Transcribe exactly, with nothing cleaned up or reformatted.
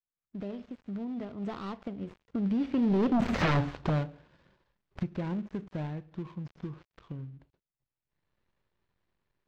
welches Wunder unser Atem ist und wie viel Lebenskraft da die ganze Zeit durch uns durchströmt.